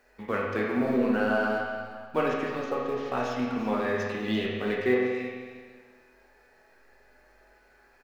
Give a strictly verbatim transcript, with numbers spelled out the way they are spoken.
Bueno, tengo como una... Bueno, es que es bastante fácil como de describir. Ponle que